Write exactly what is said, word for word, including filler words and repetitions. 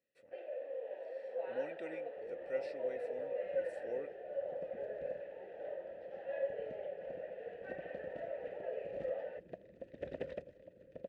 Monitoring the pressure waveform before